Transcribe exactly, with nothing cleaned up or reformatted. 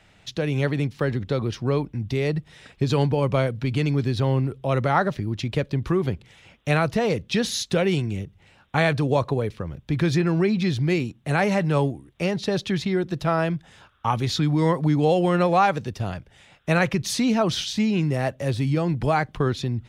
studying everything Frederick Douglass wrote and did, his own by beginning with his own autobiography, which he kept improving. And I'll tell you, just studying it, I had to walk away from it because it enrages me. And I had no ancestors here at the time. Obviously, we weren't, we all weren't alive at the time. And I could see how seeing that as a young black person